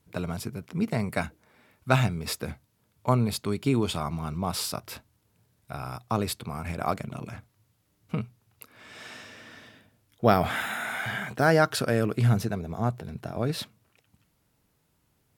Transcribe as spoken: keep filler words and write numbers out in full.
ihmettelemään sitä, että mitenkä vähemmistö onnistui kiusaamaan massat ää, alistumaan heidän agendalleen. Hm. Wow. Tämä jakso ei ollut ihan sitä, mitä mä ajattelin, että tämä olisi.